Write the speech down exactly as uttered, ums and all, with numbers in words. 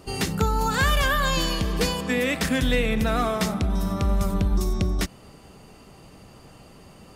देख लेना।